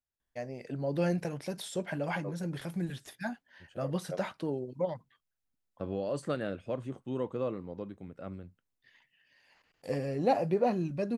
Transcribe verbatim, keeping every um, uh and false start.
يعني الموضوع انت لو طلعت الصبح لو واحد طب مثلا بيخاف من الارتفاع، مش لو عارف بص أكمل. تحته رعب. طب هو اصلا يعني الحوار فيه خطوره وكده ولا الموضوع بيكون متامن؟ آه لا، بيبقى البدو